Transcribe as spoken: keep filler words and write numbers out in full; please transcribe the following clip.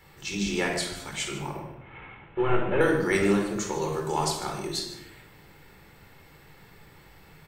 G G X reflection model. We want a better granular control over gloss values.